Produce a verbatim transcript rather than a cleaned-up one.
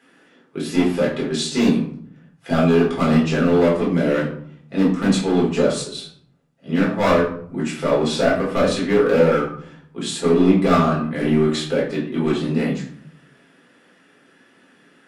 was the effect of esteem, founded upon a general love of merit and a principle of justice. And your heart, which fell the sacrifice of your error, was totally gone ere you expected it was in danger.